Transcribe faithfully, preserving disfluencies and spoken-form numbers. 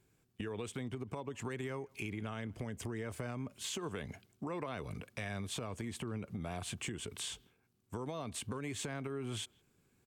You're listening to the Public's Radio eighty-nine point three F M, serving Rhode Island and southeastern Massachusetts. Vermont's Bernie Sanders